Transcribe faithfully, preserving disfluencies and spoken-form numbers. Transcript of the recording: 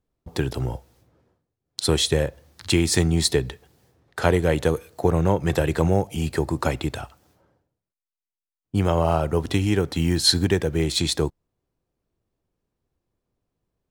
ってると思う。そしてジェイソン・ニューステッド、彼がいた頃のメタリカもいい曲書いていた。今はロブ・テヒーロという優れたベーシスト